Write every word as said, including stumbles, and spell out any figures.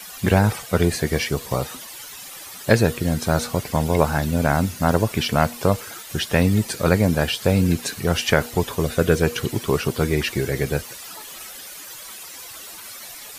Gráf a részeges jobbhalf. ezerkilencszázhatvan-valahány nyarán már Vak is látta, hogy Steinitz, a legendás Steinitz-Jasszák-Podhola fedezetsor utolsó tagja is kiöregedett.